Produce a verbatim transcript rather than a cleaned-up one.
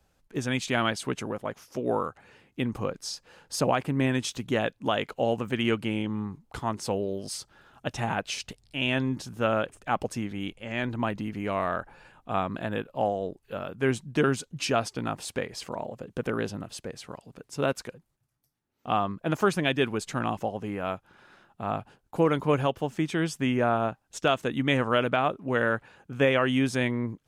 is an H D M I switcher with like four inputs. So I can manage to get like all the video game consoles attached and the Apple T V and my D V R. Um, and it all, uh, there's, there's just enough space for all of it, but there is enough space for all of it. So that's good. Um, and the first thing I did was turn off all the, uh, uh, quote unquote helpful features, the, uh, stuff that you may have read about where they are using